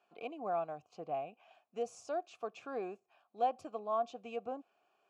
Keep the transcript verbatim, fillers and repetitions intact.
anywhere on Earth today. This search for truth led to the launch of the Ubuntu